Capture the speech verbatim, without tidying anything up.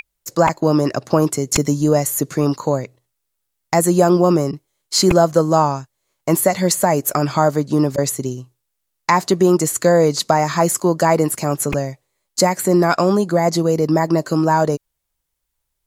Black woman appointed to the U S Supreme Court. As a young woman, she loved the law and set her sights on Harvard University. After being discouraged by a high school guidance counselor, Jackson not only graduated magna cum laude